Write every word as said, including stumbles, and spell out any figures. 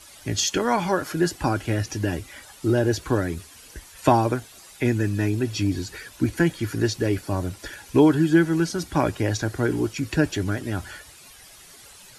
and stir our heart for this podcast today. Let us pray. Father, in the name of Jesus, we thank you for this day, Father. Lord, who's ever listens to this podcast, I pray, Lord, you touch him right now.